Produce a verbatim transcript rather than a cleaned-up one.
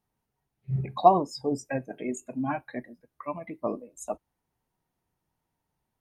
A clause whose agent is the market is grammatically subject.